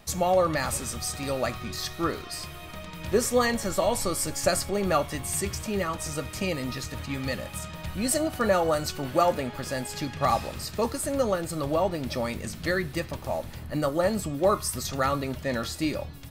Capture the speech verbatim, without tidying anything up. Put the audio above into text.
smaller masses of steel like these screws. This lens has also successfully melted sixteen ounces of tin in just a few minutes. Using a Fresnel lens for welding presents two problems. Focusing the lens on the welding joint is very difficult, and the lens warps the surrounding thinner steel.